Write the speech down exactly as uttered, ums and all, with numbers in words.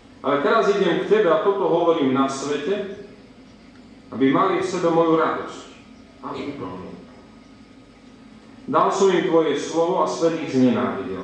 Ale teraz idem k tebe a toto hovorím na svete, aby mali v sebe moju radosť a úplnú. Dal som im tvoje slovo a svet ich znenávidel.